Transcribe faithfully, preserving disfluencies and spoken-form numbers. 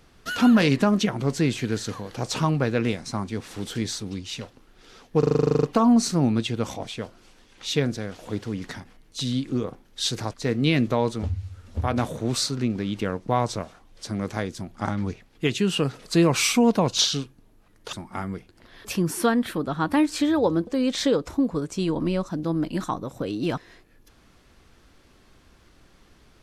他每当讲到这一句的时候，他苍白的脸上就浮出一丝微笑。我当时我们觉得好笑，现在回头一看，饥饿是他在念叨中把那胡司令的一点瓜子儿成了他一种安慰。也就是说，只要说到吃，这种安慰挺酸楚的哈。但是其实我们对于吃有痛苦的记忆，我们有很多美好的回忆啊。